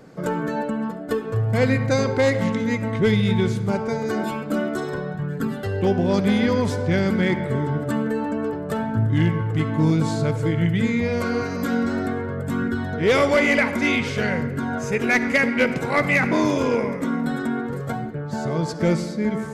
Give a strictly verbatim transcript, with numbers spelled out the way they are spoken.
Elle est un pec, je l'ai cueillie de ce matin. Ton brandy, on se tient, mec. Une picose, ça fait du bien. Et envoyez l'artiche, c'est de la canne de première bourre. Sans se casser le